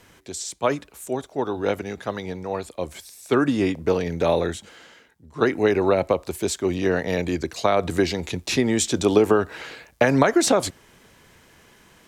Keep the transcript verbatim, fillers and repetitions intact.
Despite fourth quarter revenue coming in north of thirty-eight billion dollars, great way to wrap up the fiscal year, Andy. The cloud division continues to deliver, and Microsoft's